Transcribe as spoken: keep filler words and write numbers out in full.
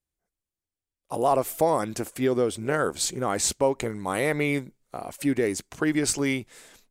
a lot of fun to feel those nerves. You know, I spoke in Miami uh, a few days previously.